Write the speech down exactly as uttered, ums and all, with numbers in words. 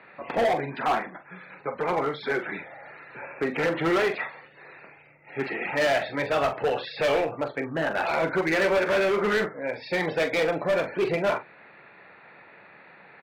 Appalling time. The blood of Sophie. We came too late. Pity. Yes, and this other poor soul must be mad. Uh, could be anybody by the look of him. It seems they gave him quite a beating up.